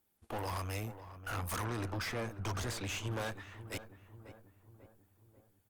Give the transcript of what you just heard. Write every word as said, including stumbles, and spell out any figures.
polohami. V roli Libuše dobře slyšíme